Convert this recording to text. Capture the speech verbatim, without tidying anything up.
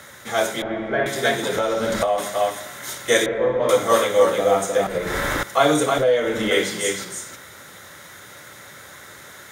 has been reflected in the development of, of Gaelic football and hurling over the last decade. I was a player in the eighties.